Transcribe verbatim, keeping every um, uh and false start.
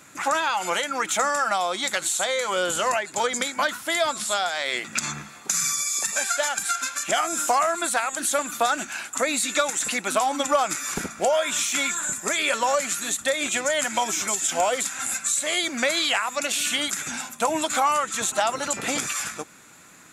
Crown, but in return, oh, you could say it was, alright boy, meet my fiancé. Let's dance. Young farmers having some fun. Crazy goats keep us on the run. Wise sheep realise there's danger in emotional ties. See me having a sheep. Don't look hard, just have a little peek.